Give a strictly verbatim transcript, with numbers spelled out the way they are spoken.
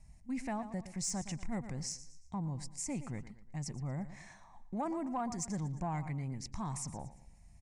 We felt that for such a purpose, almost sacred, as it were, one would want as little bargaining as possible.